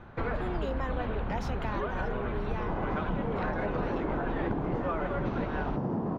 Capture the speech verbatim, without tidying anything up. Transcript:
พรุ่งนี้มันวันหยุดราชการแล้วรู้หรือยัง